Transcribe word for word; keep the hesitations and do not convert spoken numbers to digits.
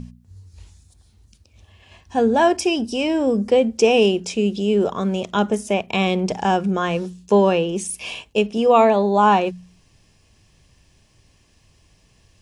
Hello to you. Good day to you on the opposite end of my voice. If you are alive,